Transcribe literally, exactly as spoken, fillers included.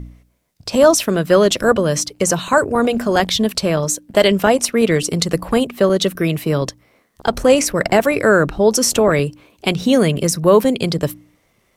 Tales from a Village Herbalist is a heartwarming collection of tales that invites readers into the quaint village of Greenfield, a place where every herb holds a story and healing is woven into the